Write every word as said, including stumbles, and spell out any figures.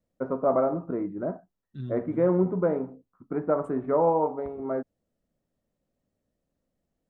a pessoa trabalha no trade, né? Uhum. É que ganham muito bem. Precisava ser jovem, mas